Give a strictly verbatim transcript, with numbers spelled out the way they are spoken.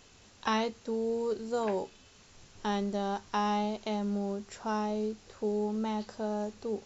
I do though and I am try to make do